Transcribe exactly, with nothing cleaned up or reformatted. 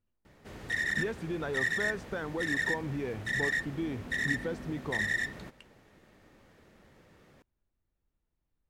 Yesterday na your first time when you come here, but today you first me come.